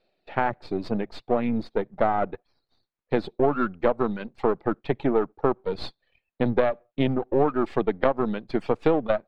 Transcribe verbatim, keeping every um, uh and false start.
taxes and explains that God has ordered government for a particular purpose, and that in order for the government to fulfill that